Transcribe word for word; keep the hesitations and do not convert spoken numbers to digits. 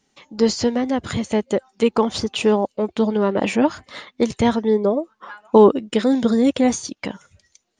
Deux semaines après cette déconfiture en tournoi majeur, il termine au Green Brier Classic.